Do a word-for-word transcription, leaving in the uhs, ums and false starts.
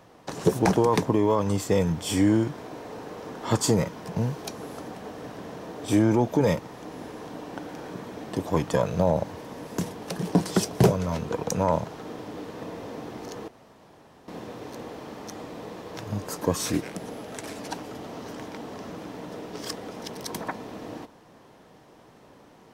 ってことはこれはにせんじゅうはちねんんじゅうろくねんって書いてあるな。出版なんだろうな。懐かしい。